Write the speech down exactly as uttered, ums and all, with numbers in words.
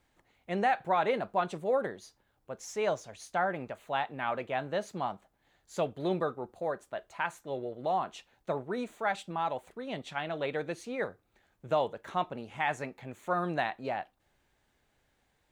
And that brought in a bunch of orders. But sales are starting to flatten out again this month. So Bloomberg reports that Tesla will launch the refreshed Model three in China later this year, though the company hasn't confirmed that yet.